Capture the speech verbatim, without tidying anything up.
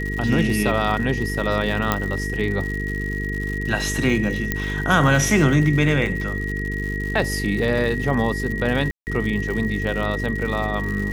A noi ci sta la, a noi ci sta la Dayanara, la strega. La strega ci... Ah, ma la strega non è di Benevento? Eh sì, è, diciamo Benevento provincia, quindi c'era sempre la,